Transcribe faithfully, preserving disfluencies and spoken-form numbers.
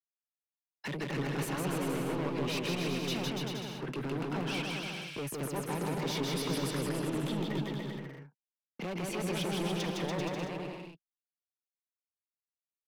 Argi pasaulis buvo aiškiai čia, kur gyvenu aš, ties visas perduoti šešis, kurios galiu įgyti. Regis jis iš užnaučia čia.